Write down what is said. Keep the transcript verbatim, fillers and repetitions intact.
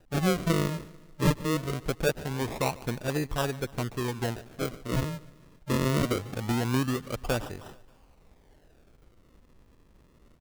In his name, workers and professionals fought from every part of the country against firstly the leader of the immediate oppressors.